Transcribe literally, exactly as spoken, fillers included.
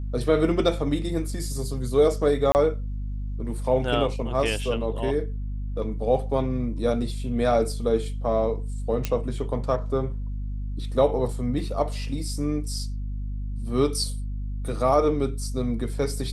Also ich meine, wenn du mit der Familie hinziehst, ist das sowieso erstmal egal. Wenn du Frau und Kinder Ja, schon okay, hast, dann stimmt auch. okay. Dann braucht man ja nicht viel mehr als vielleicht ein paar freundschaftliche Kontakte. Ich glaube aber für mich abschließend wird es gerade mit einem gefestigten